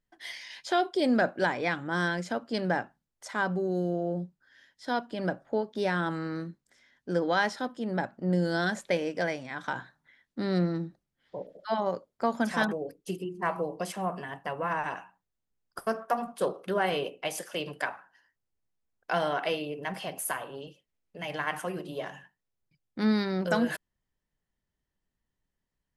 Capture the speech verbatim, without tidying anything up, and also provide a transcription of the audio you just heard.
ชอบกินแบบหลายอย่างมาก ชอบกินแบบชาบู ชอบกินแบบพวกยำ หรือว่าชอบกินแบบเนื้อสเต็กอะไรอย่างเงี้ยค่ะ อืม โอ้ก็ก็ค่อนข้าง ชาบูจริงๆชาบูก็ชอบนะแต่ว่าก็ต้องจบด้วยไอศครีมกับเอ่อไอน้ำแข็งใสในร้านเขาอยู่ดีอะอืม เอต้องอ